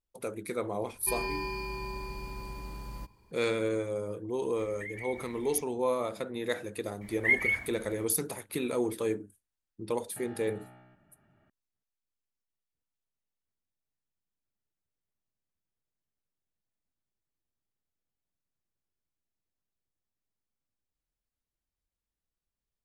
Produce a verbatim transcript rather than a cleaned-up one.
قبل كده مع واحد صاحبي. آه لو- آه، يعني هو كان من الأقصر، وهو خدني رحلة كده عندي. أنا ممكن أحكي لك عليها، بس أنت حكي لي الأول. طيب أنت رحت فين تاني؟